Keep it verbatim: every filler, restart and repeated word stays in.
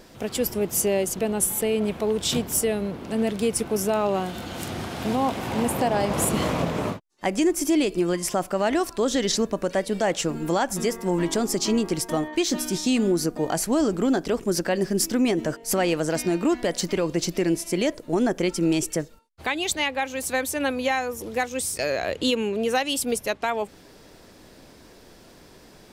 Прочувствовать себя на сцене, получить энергетику зала. Но мы стараемся. одиннадцатилетний Владислав Ковалев тоже решил попытать удачу. Влад с детства увлечен сочинительством. Пишет стихи и музыку. Освоил игру на трех музыкальных инструментах. В своей возрастной группе от четырёх до четырнадцати лет он на третьем месте. Конечно, я горжусь своим сыном. Я горжусь им вне зависимости от того,